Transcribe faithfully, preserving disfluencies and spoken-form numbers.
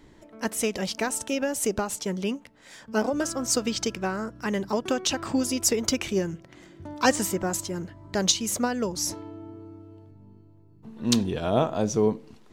Erzählt euch Gastgeber Sebastian Link, warum es uns so wichtig war, einen Outdoor-Jacuzzi zu integrieren. Also Sebastian, dann schieß mal los. Ja, also